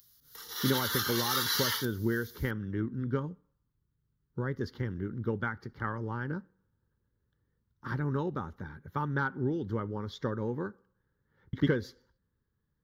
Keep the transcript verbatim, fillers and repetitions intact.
You know, I think a lot of the question is, where's Cam Newton go? Right? Does Cam Newton go back to Carolina? I don't know about that. If I'm Matt Rule, do I want to start over? Because